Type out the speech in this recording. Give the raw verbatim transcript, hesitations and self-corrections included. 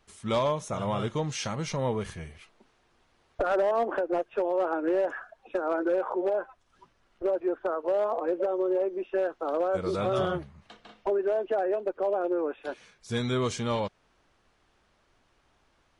فلا سلام علیکم، شب شما بخیر. سلام خدمت شما و همه شنونده‌های خوب رادیو سبا. آقای زمانی میشه فرامرز، امیدوارم که ایام به کام همه باشن. زنده باشین آقا.